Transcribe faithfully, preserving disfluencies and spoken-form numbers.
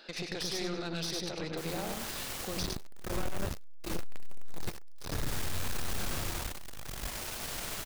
planificació i ordenació territorial, consistent